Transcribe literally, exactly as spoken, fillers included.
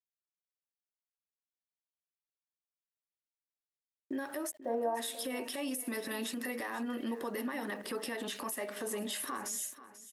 Não, eu sei, eu acho que é, que é isso mesmo, a gente entregar no, no poder maior, né? Porque o que a gente consegue fazer, a gente faz.